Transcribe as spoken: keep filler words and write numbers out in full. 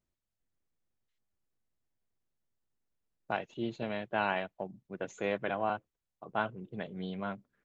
หลายที่ใช่ไหมได้ผมผมจะเซฟไปแล้วว่าแถวบ้านผมที่ไหนมีมั่ง